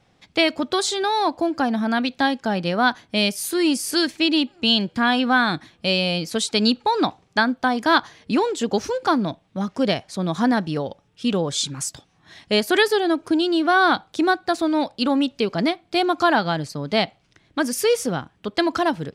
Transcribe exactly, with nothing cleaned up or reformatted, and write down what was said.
で今年の今回の花火大会では、えー、スイス、フィリピン、台湾、えー、そして日本の団体がよんじゅうごふんかんの枠でその花火を披露しますと、えー、それぞれの国には決まったその色味っていうかねテーマカラーがあるそうで、まずスイスはとってもカラフル